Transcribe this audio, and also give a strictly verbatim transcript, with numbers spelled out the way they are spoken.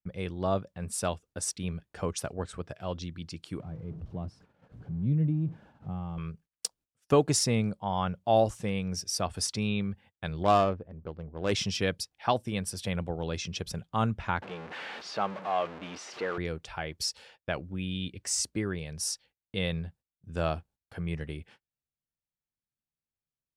a love and self-esteem coach that works with the L G B T Q I A plus community, um, focusing on all things self-esteem and love and building relationships, healthy and sustainable relationships, and unpacking some of these stereotypes that we experience in the community.